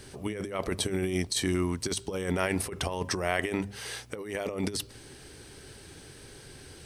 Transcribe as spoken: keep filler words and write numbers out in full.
We had the opportunity to display a nine-foot-tall dragon that we had on display.